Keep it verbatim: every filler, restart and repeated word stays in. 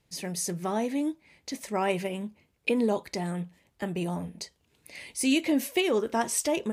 from surviving to thriving in lockdown and beyond. So you can feel that that statement